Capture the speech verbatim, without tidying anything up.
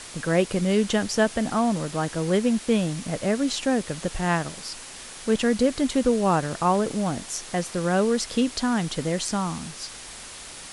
The great canoe jumps up and onward like a living thing at every stroke of the paddles, which are dipped into the water all at once as the rowers keep time to their songs.